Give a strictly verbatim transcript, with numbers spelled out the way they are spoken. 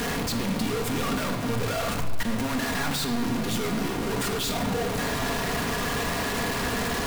It's a big deal if you don't know. Look it up. And Borna absolutely deserved the award for Istanbul.